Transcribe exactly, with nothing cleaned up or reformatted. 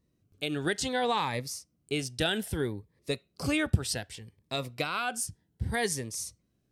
Enriching our lives is done through the clear perception of God's presence